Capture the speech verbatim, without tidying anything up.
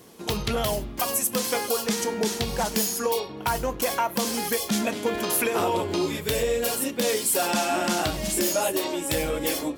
Un plan, artiste peut faire connexion pour qu'on garde un flow. I don't care avant d'arriver, mettre contre tout fléau. Avant pour arriver dans ce pays ça, c'est pas des misères, on est pour